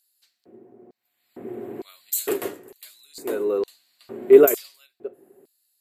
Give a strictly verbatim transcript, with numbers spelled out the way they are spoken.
Wow, he got, got loosened it a little. He like.